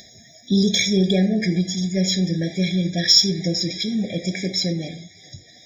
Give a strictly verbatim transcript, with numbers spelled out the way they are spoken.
Il écrit également que l'utilisation de matériel d'archives dans ce film est exceptionnelle.